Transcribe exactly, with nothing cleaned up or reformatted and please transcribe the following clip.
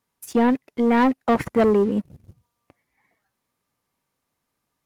Land of the Living.